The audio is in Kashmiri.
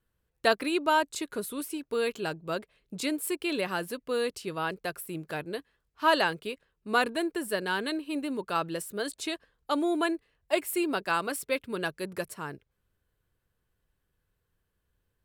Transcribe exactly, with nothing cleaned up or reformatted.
تقریبات چھِ خصوٗصی پٲٹھۍ لَگ بَگ جنسہٕ کہِ لحاظٕ پٲٹھۍ یِوان تقسیٖم کرنہٕ، حالانٛکہِ مردن تہٕ زنانَن ہٕنٛدِ مُقابلَس منٛز چھِ عموٗمَن أکسی مقامَس پٮ۪ٹھ منعقد گژھَان۔